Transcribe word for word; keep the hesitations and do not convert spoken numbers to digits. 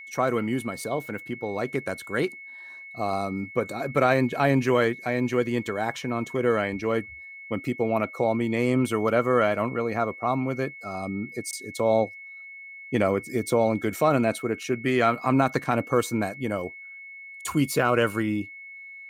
try to amuse myself. And if people like it, that's great. Um, but I, but I, I enjoy, I enjoy the interaction on Twitter. I enjoy when people want to call me names or whatever. I don't really have a problem with it. Um, it's, it's all, you know, it's, it's all in good fun, and that's what it should be. I'm, I'm not the kind of person that, you know, tweets out every